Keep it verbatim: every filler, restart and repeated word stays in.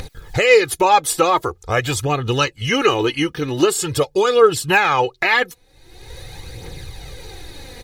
Hey, it's Bob Stauffer. I just wanted to let you know that you can listen to Oilers Now ad